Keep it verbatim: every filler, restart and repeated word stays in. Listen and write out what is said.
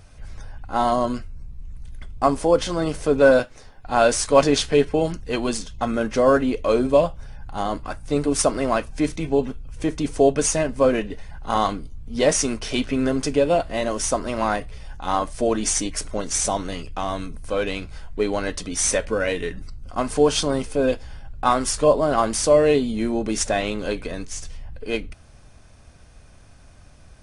Um, unfortunately for the uh, Scottish people, it was a majority over. Um, I think it was something like fifty-four percent voted um, yes in keeping them together, and it was something like uh, forty-six point something um, voting we wanted to be separated. Unfortunately for um, Scotland, I'm sorry, you will be staying against uh,